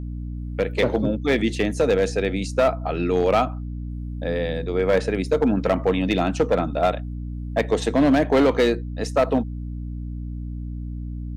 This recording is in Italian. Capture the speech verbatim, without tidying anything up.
perché comunque Vicenza deve essere vista allora, eh, doveva essere vista come un trampolino di lancio per andare. Ecco, secondo me quello che è stato un